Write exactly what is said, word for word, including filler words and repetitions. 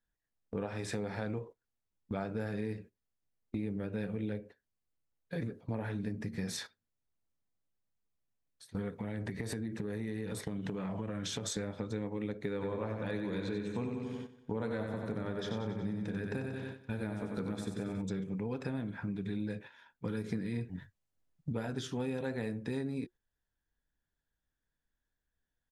وراح يساوي حاله. بعدها إيه؟ يجي بعدها يقول لك مراحل الانتكاسة. أصل لك مراحل الانتكاسة دي بتبقى هي هي أصلا بتبقى عبارة عن الشخص، يعني خلاص زي ما بقول لك كده، هو راح يتعالج وبقى زي الفل، ورجع يفكر بعد شهر اتنين تلاتة، رجع يفكر نفسه تمام زي الفل، هو تمام الحمد لله. ولكن إيه، بعد شوية رجع تاني